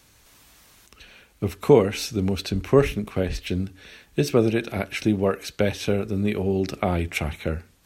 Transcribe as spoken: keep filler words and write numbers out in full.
Of course, the most important question is whether it actually works better than the old eye tracker.